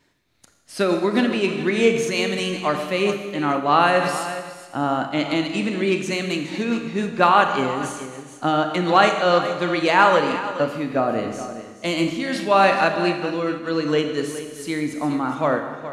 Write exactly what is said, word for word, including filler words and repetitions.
So we're going to be re-examining our faith in our lives uh, and, and even re-examining who, who God is uh, in light of the reality of who God is. And, and here's why I believe the Lord really laid this series on my heart.